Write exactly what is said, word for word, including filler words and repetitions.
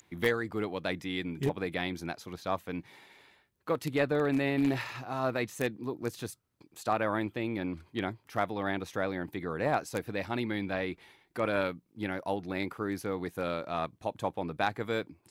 very good at what they did and the yep. top of their games and that sort of stuff, and got together, and then uh, they said, look, let's just start our own thing and, you know, travel around Australia and figure it out. So for their honeymoon, they got a, you know, old Land Cruiser with a, a pop top on the back of it,